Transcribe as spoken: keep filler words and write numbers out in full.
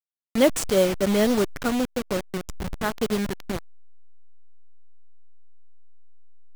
Next day the men would come with the horses and pack it in the pen.